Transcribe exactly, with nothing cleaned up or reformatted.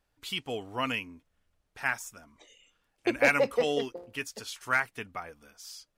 people running past them. And Adam Cole gets distracted by this.